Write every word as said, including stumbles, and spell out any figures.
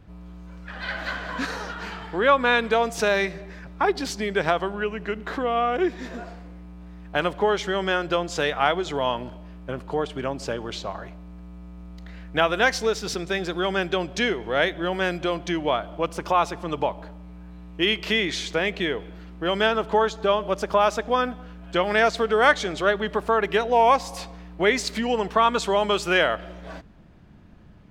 Real men don't say, I just need to have a really good cry. And of course, real men don't say, I was wrong. And of course, we don't say we're sorry. Now, the next list is some things that real men don't do, right? Real men don't do what? What's the classic from the book? Eat quiche, thank you. Real men, of course, don't, what's the classic one? Don't ask for directions, right? We prefer to get lost, waste fuel, and promise we're almost there.